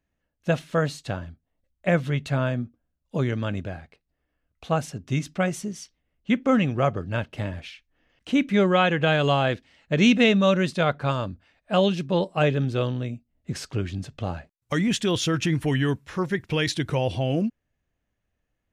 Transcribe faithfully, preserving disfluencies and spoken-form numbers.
The first time, every time, or your money back. Plus, at these prices, you're burning rubber, not cash. Keep your ride or die alive at ebay motors dot com. Eligible items only. Exclusions apply. Are you still searching for your perfect place to call home?